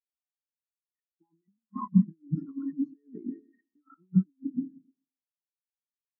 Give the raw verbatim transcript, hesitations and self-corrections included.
Well, many times that are legislative,